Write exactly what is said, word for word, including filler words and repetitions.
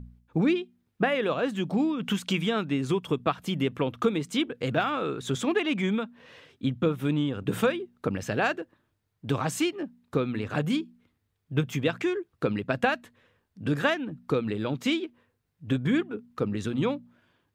Oui, bah et le reste du coup, tout ce qui vient des autres parties des plantes comestibles, eh ben, euh, ce sont des légumes. Ils peuvent venir de feuilles, comme la salade, de racines, comme les radis, de tubercules, comme les patates, de graines, comme les lentilles, de bulbes, comme les oignons,